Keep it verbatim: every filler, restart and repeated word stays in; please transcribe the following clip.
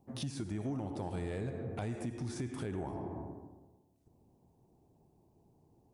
qui se déroule en temps réel, a été poussé très loin.